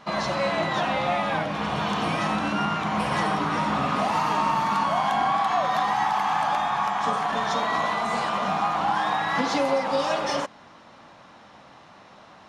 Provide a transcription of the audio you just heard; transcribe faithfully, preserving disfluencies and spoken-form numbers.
Because you were born this